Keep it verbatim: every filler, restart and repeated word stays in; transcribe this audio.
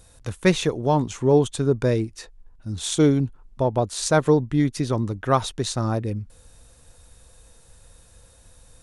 The fish at once rose to the bait, and soon Bob had several beauties on the grass beside him.